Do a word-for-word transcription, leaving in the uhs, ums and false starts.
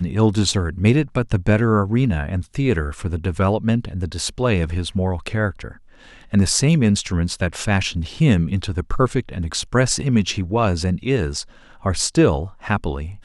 The ill desert made it but the better arena and theater for the development and the display of his moral character, and the same instruments that fashioned him into the perfect and express image he was and is are still, happily,